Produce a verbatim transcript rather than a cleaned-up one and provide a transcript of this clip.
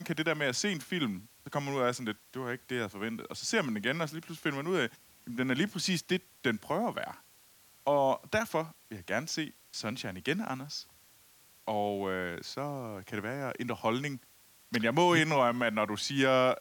kan det der med at se en film, så kommer man ud af sådan lidt, det var ikke det, jeg havde forventet. Og så ser man den igen, og så lige pludselig finder man ud af, at den er lige præcis det, den prøver at være. Og derfor vil jeg gerne se Sunshine igen, Anders. Og øh, så kan det være, at jeg ændrer holdning. Men jeg må indrømme, at når du siger